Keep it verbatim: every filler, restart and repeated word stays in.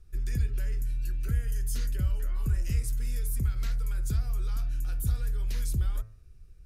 At the end of the day, you play and you took out. On the X P, you see my mouth and my jaw lock. I talk like a mush mouth.